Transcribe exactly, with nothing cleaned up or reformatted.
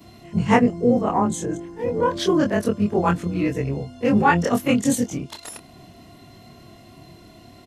and having all the answers. I'm not sure that that's what people want from leaders anymore. They want authenticity.